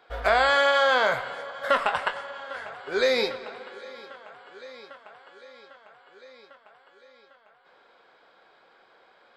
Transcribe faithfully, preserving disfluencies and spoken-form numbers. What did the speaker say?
Ah, lean.